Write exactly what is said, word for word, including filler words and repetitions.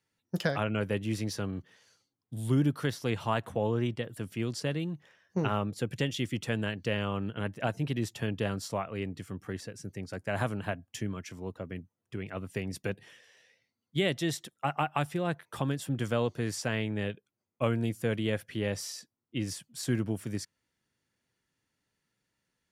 Okay. I don't know. They're using some ludicrously high quality depth of field setting. Hmm. Um, so potentially if you turn that down, and I, I think it is turned down slightly in different presets and things like that. I haven't had too much of a look. I've been doing other things, but yeah, just I, I feel like comments from developers saying that only thirty F P S is suitable for this